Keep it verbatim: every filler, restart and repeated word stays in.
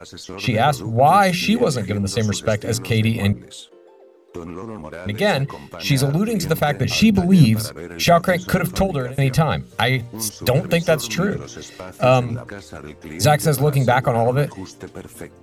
She asked why she wasn't given the same respect as Katie and And again, she's alluding to the fact that she believes Xiao Crank could have told her at any time. I don't think that's true. Um, Zach says, looking back on all of it,